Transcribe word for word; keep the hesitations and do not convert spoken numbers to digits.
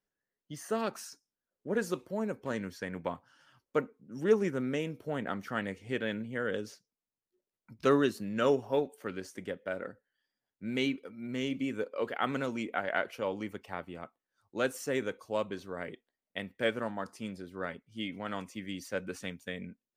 He sucks. What is the point of playing Hussein Ubah? But really the main point I'm trying to hit in here is there is no hope for this to get better. Maybe, maybe the, okay, I'm going to leave, I actually, I'll leave a caveat. Let's say the club is right and Pedro Martins is right. He went on T V, said the same thing